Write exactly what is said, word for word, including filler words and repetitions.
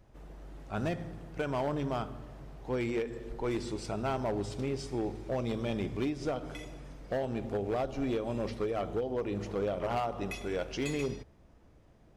a ne prema onima koji, je, koji su sa nama u smislu on je meni blizak, on mi povlađuje ono što ja govorim, što ja radim, što ja činim.